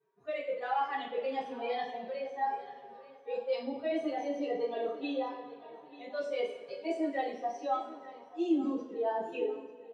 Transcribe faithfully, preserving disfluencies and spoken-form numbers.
mujeres que trabajan en pequeñas y medianas empresas, este, mujeres en la ciencia y la tecnología. Entonces, descentralización, industria, es decir,